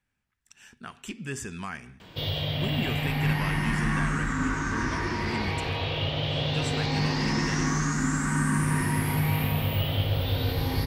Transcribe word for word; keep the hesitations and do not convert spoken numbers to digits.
Now, keep this in mind. When you're thinking about using direct mail, remember limited. Just like you're not limited.